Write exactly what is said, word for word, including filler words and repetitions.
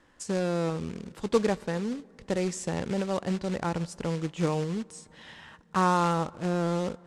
s fotografem, který se jmenoval Anthony Armstrong Jones a